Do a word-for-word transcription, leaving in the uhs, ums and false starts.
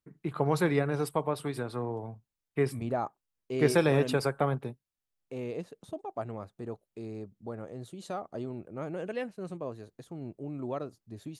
¿Y cómo serían esas papas suizas o qué es, Mira, qué se eh, le bueno, echa en- exactamente? eh, es- son papas nomás, pero eh, bueno, en Suiza hay un... No, no, en realidad no son papas, suizas, es un, un lugar de Suiza